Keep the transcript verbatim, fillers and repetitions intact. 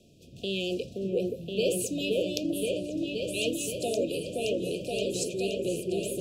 And with this, my friends, I started my chemistry business.